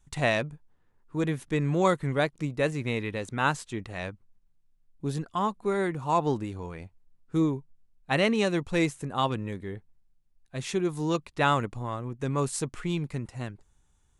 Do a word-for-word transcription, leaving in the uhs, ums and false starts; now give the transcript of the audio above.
Teb, who would have been more correctly designated as Master Teb, was an awkward hobbledehoy who, at any other place than Ahmednugger, I should have looked down upon with the most supreme contempt.